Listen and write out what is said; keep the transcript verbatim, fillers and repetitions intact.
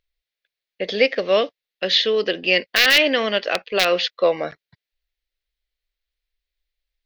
It like wol as soe der gjin ein oan it applaus komme.